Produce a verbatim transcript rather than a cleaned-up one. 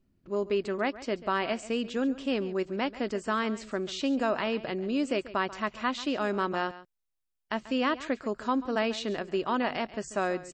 will be directed by S E Jun Kim with mecha designs from Shingo Abe and music by Takashi Omama. A theatrical compilation of the Honor episodes,